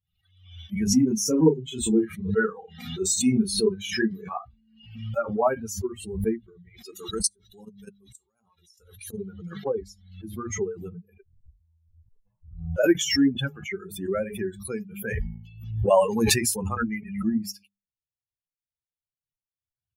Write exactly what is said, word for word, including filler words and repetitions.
Because even several inches away from the barrel, the steam is still extremely hot. That wide dispersal of vapor means that the risk of blowing Mentos around instead of killing them in their place is virtually eliminated. That extreme temperature is the Eradicator's claim to fame. While it only takes one hundred eighty degrees to